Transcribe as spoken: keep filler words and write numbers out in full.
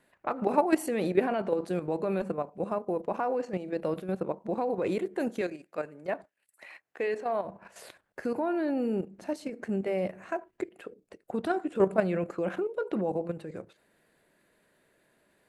막 뭐 하고 있으면 입에 하나 넣어주면 먹으면서 막 뭐 하고 뭐 하고 있으면 입에 넣어주면서 막 뭐 하고 막 이랬던 기억이 있거든요. 그래서 그거는 사실 근데 학교 조 고등학교 졸업한 이후로 그걸 한 번도 먹어본 적이 없어요.